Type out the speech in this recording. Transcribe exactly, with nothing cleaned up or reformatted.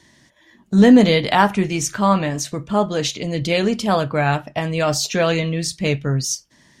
Limited after these comments were published in the Daily Telegraph and the Australian newspapers.